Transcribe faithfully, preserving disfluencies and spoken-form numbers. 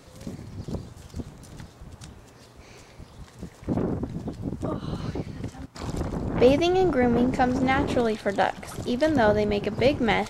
Bathing and grooming comes naturally for ducks, even though they make a big mess